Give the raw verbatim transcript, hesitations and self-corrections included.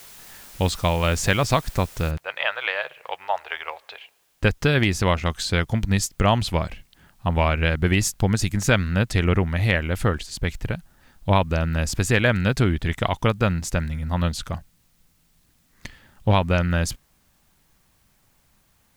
Oskar selv har sagt at den ene ler og den andre gråter. Dette viser hva slags komponist Brahms var. Han var bevisst på musikkens evne til å romme hele følelsesspektret, og hadde en spesiell evne til å uttrykke akkurat den stemningen han ønsket. Og hadde en